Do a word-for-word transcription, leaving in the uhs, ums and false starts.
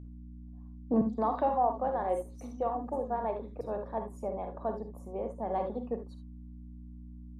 Nous n'entrerons pas dans la discussion opposant l'agriculture traditionnelle productiviste à l'agriculture